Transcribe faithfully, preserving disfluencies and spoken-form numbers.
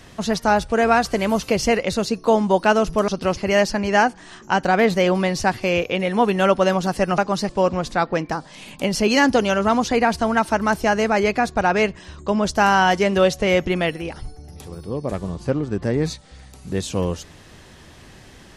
Estas pruebas tenemos que ser, eso sí, convocados por la Consejería de Sanidad a través de un mensaje en el móvil. No lo podemos hacer nosotros por nuestra cuenta. Enseguida, Antonio, nos vamos a ir hasta una farmacia de Vallecas para ver cómo está yendo este primer día. Sobre todo para conocer los detalles de esos